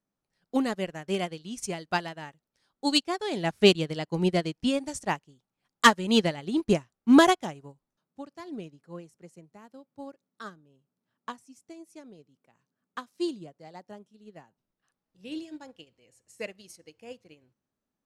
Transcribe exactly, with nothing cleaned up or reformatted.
Una verdadera delicia al paladar. Ubicado en la Feria de la Comida de Tiendas Traqui, Avenida La Limpia, Maracaibo. Portal Médico es presentado por A M E, Asistencia Médica. Afíliate a la tranquilidad. Lilian Banquetes, servicio de catering.